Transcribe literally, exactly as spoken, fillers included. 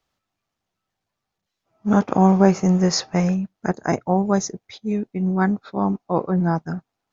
Not always in this way, but I always appear in one form or another.